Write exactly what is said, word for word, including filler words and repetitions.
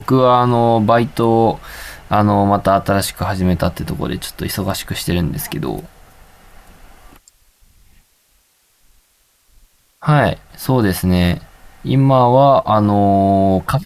僕はあのバイトをあのまた新しく始めたってところでちょっと忙しくしてるんですけど、はい、そうですね。今はあのカフ